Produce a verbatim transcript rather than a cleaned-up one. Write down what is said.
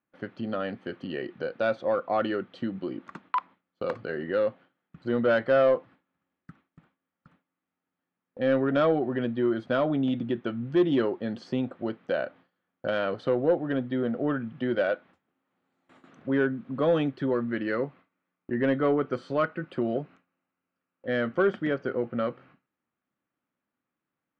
fifty-nine fifty-eight. That that's our audio to bleep. So there you go. Zoom back out. And we're now what we're going to do is now we need to get the video in sync with that. Uh, so what we're going to do in order to do that, we are going to our video. You're going to go with the selector tool, and first we have to open up